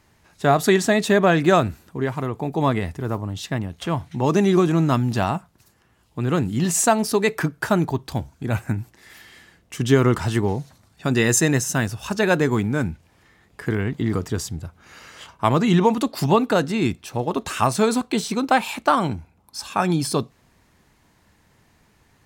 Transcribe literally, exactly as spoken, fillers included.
자, 앞서 일상의 재발견, 우리 하루를 꼼꼼하게 들여다보는 시간이었죠. 뭐든 읽어주는 남자. 오늘은 일상 속의 극한 고통이라는 주제어를 가지고 현재 에스엔에스상에서 화제가 되고 있는 글을 읽어드렸습니다. 아마도 일 번부터 구 번까지 적어도 다섯, 여섯 개씩은 다 해당 사항이 있었던